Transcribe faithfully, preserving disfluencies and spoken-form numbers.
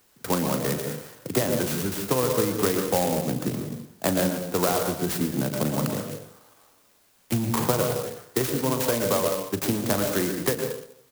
twenty-one days. Again, this is historically great fall movement team. And then the Raptors this season at twenty-one days. Incredible. This is what I'm saying about the team chemistry.